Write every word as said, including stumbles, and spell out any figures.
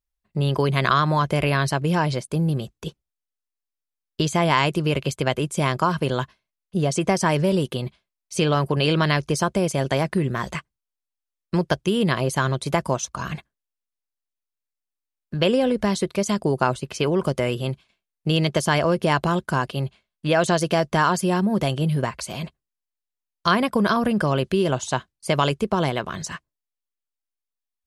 niin kuin hän aamuateriaansa vihaisesti nimitti. Isä ja äiti virkistivät itseään kahvilla, ja sitä sai velikin, silloin kun ilma näytti sateiselta ja kylmältä. Mutta Tiina ei saanut sitä koskaan. Veli oli päässyt kesäkuukausiksi ulkotöihin, niin että sai oikeaa palkkaakin ja osasi käyttää asiaa muutenkin hyväkseen. Aina kun aurinko oli piilossa, se valitti palelevansa.